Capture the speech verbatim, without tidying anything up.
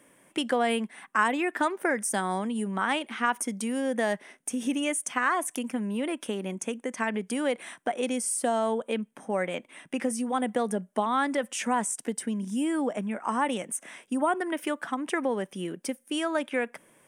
be going out of your comfort zone. You might have to do the tedious task and communicate and take the time to do it, but it is so important because you want to build a bond of trust between you and your audience. You want them to feel comfortable with you, to feel like you're a